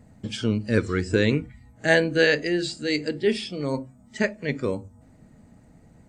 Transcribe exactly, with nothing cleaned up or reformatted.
mention everything, and there is the additional technical